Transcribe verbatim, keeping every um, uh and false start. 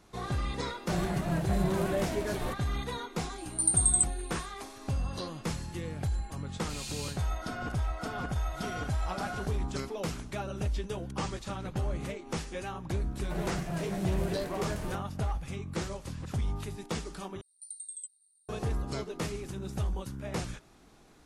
You know I'm a China boy, hey, and I'm good to go. Hey, non-stop, hey girl, sweet kisses keep it coming. But it's all the days in the summer's past.